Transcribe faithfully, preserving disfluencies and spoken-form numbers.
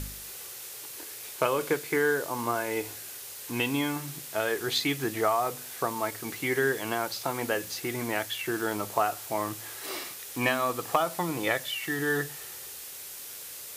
If I look up here on my menu, uh, it received the job from my computer, and now it's telling me that it's heating the extruder and the platform. Now the platform and the extruder,